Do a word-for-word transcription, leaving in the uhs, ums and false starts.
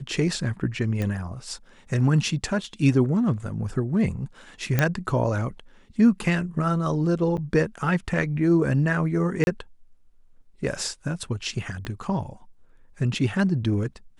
to chase after Jimmy and Alice, and when she touched either one of them with her wing, she had to call out, "You can't run a little bit. I've tagged you, and now you're it." Yes, that's what she had to call, and she had to do it